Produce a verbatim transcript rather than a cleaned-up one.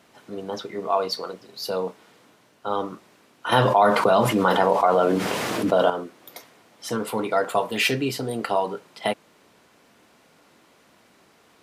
I mean, that's what you always want to do. So um, I have R twelve. You might have a R eleven, but um, seven forty R twelve. There should be something called tech.